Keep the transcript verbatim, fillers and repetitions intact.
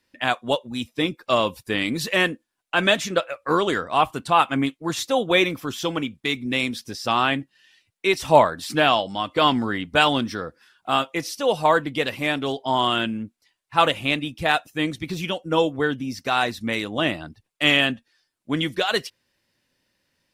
at what we think of things. And I mentioned earlier off the top, I mean, we're still waiting for so many big names to sign. It's hard. Snell, Montgomery, Bellinger. Uh, it's still hard to get a handle on how to handicap things because you don't know where these guys may land. And when you've got a team